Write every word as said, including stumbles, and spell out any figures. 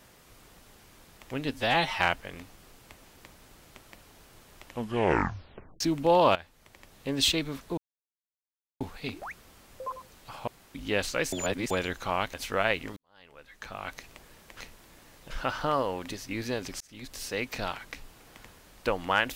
When did that happen? Oh god. Zuboy! In the shape of... Ooh. Ooh, hey. Oh, yes, I see Weathercock. That's right, you're mine, Weathercock. Oh, just using it as an excuse to say cock. Don't mind